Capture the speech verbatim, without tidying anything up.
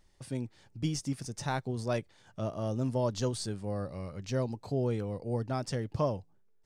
beast defensive tackles like uh, uh, Linval Joseph or, or, or Gerald McCoy or or Dontari Poe.